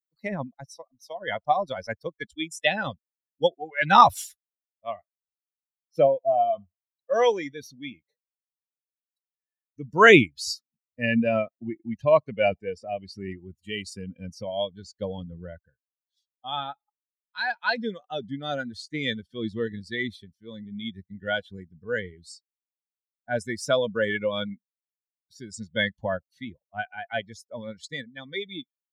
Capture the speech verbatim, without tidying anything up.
Okay, I'm, I'm sorry. I apologize. I took the tweets down. Well, well enough. All right. So um, early this week, the Braves, and uh, we, we talked about this, obviously, with Jason, and so I'll just go on the record. Uh, I, I do, uh, do not understand the Phillies organization feeling the need to congratulate the Braves as they celebrated on Citizens Bank Park Field. I, I, I just don't understand it. Now, maybe